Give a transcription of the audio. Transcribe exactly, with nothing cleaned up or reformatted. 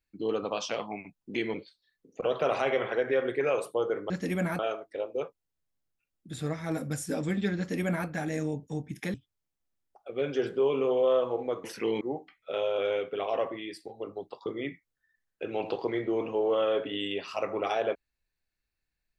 دول انا بعشقهم. جيم اوف اتفرجت على حاجه من الحاجات دي قبل كده، او سبايدر ده تقريبا عدى مان الكلام ده؟ بصراحة. لا بس افنجر ده تقريبا عدى عليا. هو هو بيتكلم افنجرز دول هو هم جروب آه بالعربي اسمهم المنتقمين. المنتقمين دول هو بيحاربوا العالم